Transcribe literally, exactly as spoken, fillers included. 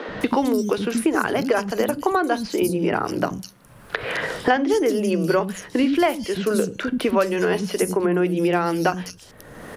e comunque sul finale grazie alle raccomandazioni di Miranda. L'Andrea del libro riflette sul tutti vogliono essere come noi di Miranda